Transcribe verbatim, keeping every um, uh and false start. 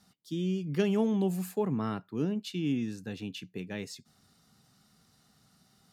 que ganhou um novo formato. Antes da gente pegar esse